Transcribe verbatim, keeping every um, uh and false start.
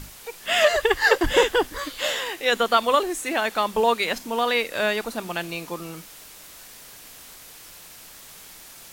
Ja tota, mulla oli siis siihen aikaan blogi, ja sitten mulla oli ö, joku semmonen niin kuin